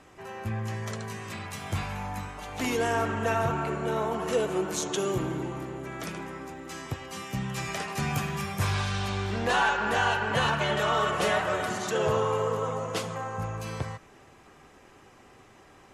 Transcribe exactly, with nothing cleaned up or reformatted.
Feel I'm knocking on heaven's door. Knock, knock, knocking on heaven's door.